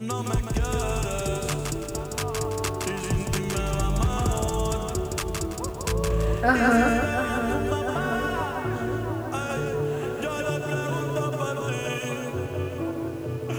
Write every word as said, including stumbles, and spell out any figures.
No me quieres y sin ti me va mejor. Ajá.